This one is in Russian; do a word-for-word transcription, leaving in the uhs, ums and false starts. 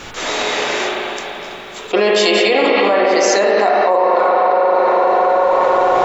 включи фильм малефисента окко.